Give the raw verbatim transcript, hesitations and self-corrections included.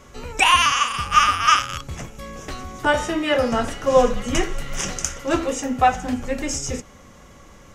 Парфюмер у нас Клод Ди. Выпущен парфюм в две тысячи